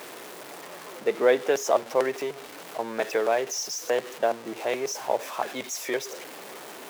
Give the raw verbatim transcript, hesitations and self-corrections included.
The greatest authority on meteorites states that the haze of its first